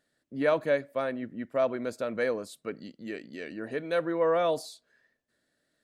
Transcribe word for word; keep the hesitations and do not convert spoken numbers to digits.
Yeah, okay, fine. You you probably missed on Bayless, but you, you, you're hitting everywhere else.